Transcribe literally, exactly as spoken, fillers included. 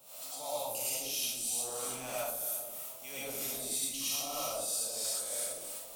qualifications where you have you have given each one of us